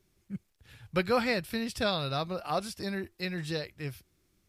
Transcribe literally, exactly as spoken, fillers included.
But go ahead, finish telling it. I'll, I'll just inter- interject if